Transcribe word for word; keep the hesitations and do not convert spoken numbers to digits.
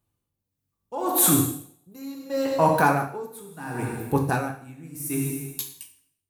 Otu n'ime ọkara otu narị pụtara iri ise.